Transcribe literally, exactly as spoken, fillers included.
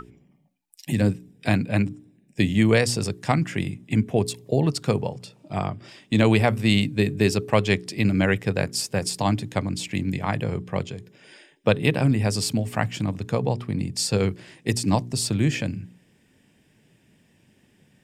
you know, and and the U S as a country imports all its cobalt. Uh, you know, we have the, the there's a project in America that's that's starting to come on stream, the Idaho project, but it only has a small fraction of the cobalt we need. So it's not the solution.